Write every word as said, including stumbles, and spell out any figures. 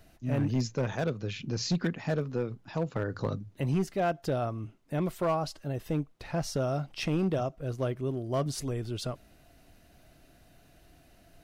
Yeah, and he's the head of the sh- the secret head of the Hellfire Club. And he's got um, Emma Frost and I think Tessa chained up as like little love slaves or something.